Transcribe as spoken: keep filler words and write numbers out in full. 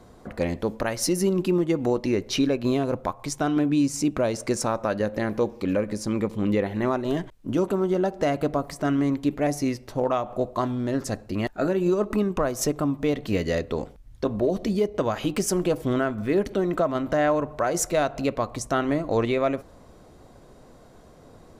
करें तो प्राइसेस इनकी मुझे बहुत ही अच्छी लगी हैं। अगर पाकिस्तान में भी इसी प्राइस के साथ आ जाते हैं तो किलर किस्म के फ़ोन ये रहने वाले हैं, जो कि मुझे लगता है कि पाकिस्तान में इनकी प्राइसेस थोड़ा आपको कम मिल सकती हैं अगर यूरोपियन प्राइस से कंपेयर किया जाए तो तो बहुत ही ये तबाही किस्म के फ़ोन है। वेट तो इनका बनता है और प्राइस क्या आती है पाकिस्तान में, और ये वाले